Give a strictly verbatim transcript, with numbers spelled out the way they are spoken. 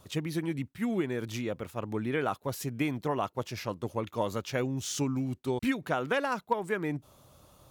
c'è bisogno di più energia per far bollire l'acqua se dentro l'acqua c'è sciolto qualcosa, c'è un soluto. Più calda è l'acqua, ovviamente